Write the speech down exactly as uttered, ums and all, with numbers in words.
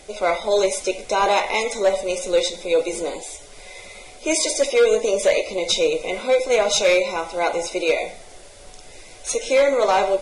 for a holistic data and telephony solution for your business. Here's just a few of the things that you can achieve, and hopefully I'll show you how throughout this video. Secure and reliable